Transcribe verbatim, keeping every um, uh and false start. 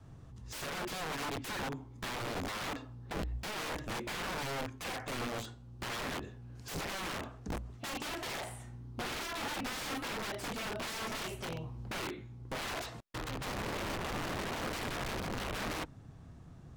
seventeen ninety-two, Battle of Vermont, and the Iron Jack Daniels Blended. Stick around. Hey, Doofus, why haven't we gone for to do a blind tasting? Wait, what?